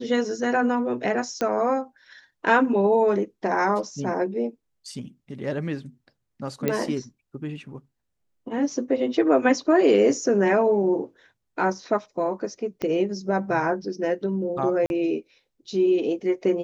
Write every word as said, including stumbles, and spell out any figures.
Jesus era, norma, era só amor e tal, Sim, sabe? sim, ele era mesmo. Nós conheci ele, Mas super gente boa. é super gente boa, mas foi isso, né? O, as fofocas que teve, os babados, né, do mundo Papo. aí de entretenimento.